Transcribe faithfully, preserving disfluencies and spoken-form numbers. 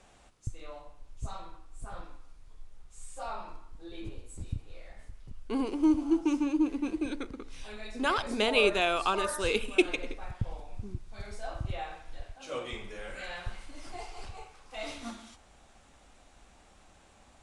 still some some some limits in here. Not many sport, though, honestly. When I get back home. For yourself? Yeah. yeah. Jogging there. Yeah. Hey.